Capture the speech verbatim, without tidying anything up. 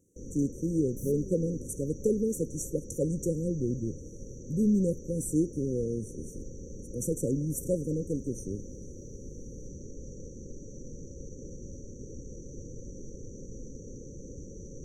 qui est écrit euh, pour une commande, parce qu'il y avait tellement cette histoire très littérale de, de, de mineurs coincés que euh, je, je, je pensais que ça illustrait vraiment quelque chose.